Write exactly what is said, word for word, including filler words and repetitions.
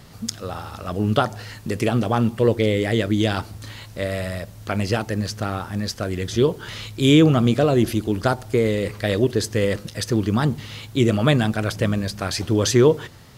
la, la voluntat de tirar endavant tot el que ja hi havia eh, planejat en esta, en esta direcció, i una mica la dificultat que, que hi ha hagut este, este últim any. I de moment encara estem en esta situació.